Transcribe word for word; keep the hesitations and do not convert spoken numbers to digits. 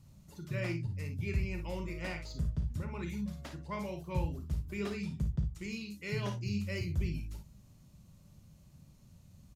today and get in on the action. Remember to use the promo code BELIEVE, B L E A V.